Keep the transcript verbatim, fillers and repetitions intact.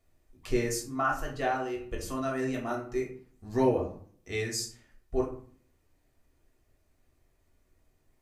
que es más allá de persona ve diamante, roba. Es por